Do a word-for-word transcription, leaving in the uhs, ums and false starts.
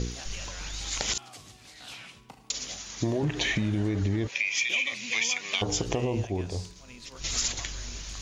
Мультфильмы две тысячи восемнадцатого года.